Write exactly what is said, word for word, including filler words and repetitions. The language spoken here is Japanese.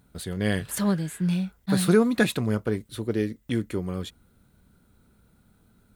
ますよね。そうですね、はい、それを見た人もやっぱりそこで勇気をもらうし、